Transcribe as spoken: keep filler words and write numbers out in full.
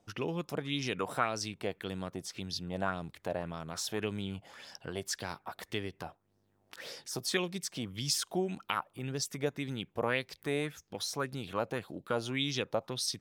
už dlouho tvrdí, že dochází ke klimatickým změnám, které má na svědomí lidská aktivita. Sociologický výzkum a investigativní projekty v posledních letech ukazují, že tato